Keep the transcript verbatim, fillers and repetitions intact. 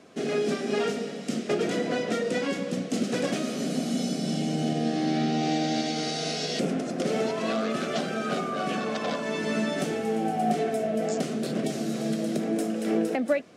And break.